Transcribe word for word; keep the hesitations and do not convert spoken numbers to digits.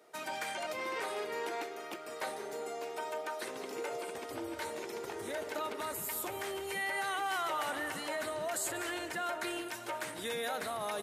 ये तबस्सुम, ये यार, ये रोशन जाबी, ये अदा